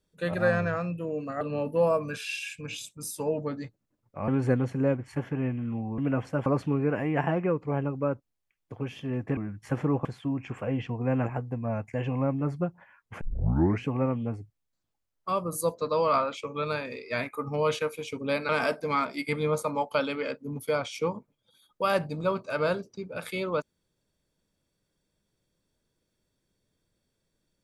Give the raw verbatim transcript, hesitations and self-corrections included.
كده كده يعني اه، عنده مع الموضوع مش مش بالصعوبة دي. عامل زي الناس اللي هي بتسافر وترمي نفسها خلاص من غير اي حاجه، وتروح هناك بقى تخش تر- تسافر وتخش السوق وتشوف اي شغلانه لحد ما تلاقي شغلانه مناسبه، شغلانه مناسبه. اه بالظبط، ادور على شغلانة، يعني يكون هو شاف لي شغلانة انا اقدم على، يجيب لي مثلا موقع اللي بيقدموا فيه على الشغل، واقدم لو اتقبلت يبقى خير.